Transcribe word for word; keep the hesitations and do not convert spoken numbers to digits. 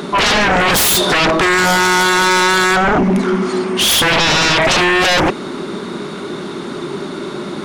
مستقيم صراط